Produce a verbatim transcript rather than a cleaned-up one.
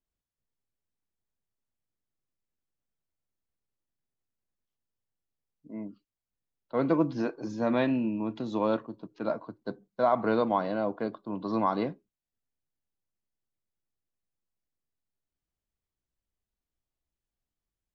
مم. طب انت كنت ز- زمان وانت صغير كنت بتلعب كنت بتلعب رياضة معينة او كده كنت منتظم عليها؟